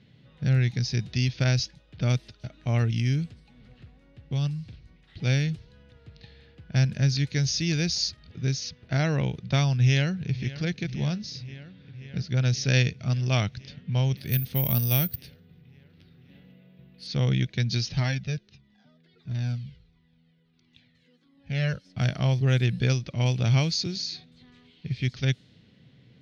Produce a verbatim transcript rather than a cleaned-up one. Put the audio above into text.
There you can see dfast dot r u one, play. And as you can see, this this arrow down here, if here, you click it here, once, here, here, it's gonna say unlocked, here, mode info unlocked. So you can just hide it. Um, here I already built all the houses. If you click